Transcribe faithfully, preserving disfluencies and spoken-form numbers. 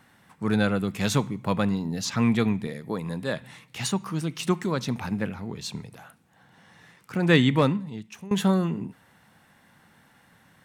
우리나라도 계속 법안이 상정되고 있는데 계속 그것을 기독교가 지금 반대를 하고 있습니다. 그런데 이번 총선